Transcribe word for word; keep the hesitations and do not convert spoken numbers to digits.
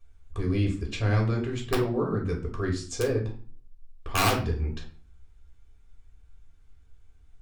believe the child understood a word that the priest said. Pod didn't.